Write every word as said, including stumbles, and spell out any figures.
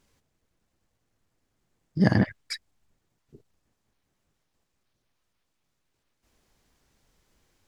Yani